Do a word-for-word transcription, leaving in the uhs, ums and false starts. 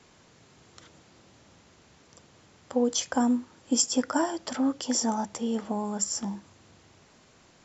пучком истекают руки золотые волосы